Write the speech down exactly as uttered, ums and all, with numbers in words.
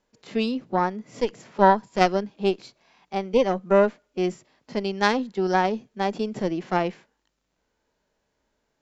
three one six four seven H and date of birth is twenty-ninth July nineteen thirty-five.